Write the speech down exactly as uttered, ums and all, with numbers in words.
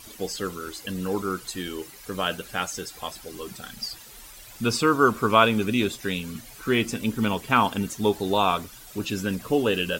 multiple servers in order to provide the fastest possible load times. The server providing the video stream creates an incremental count in its local log, which is then collated at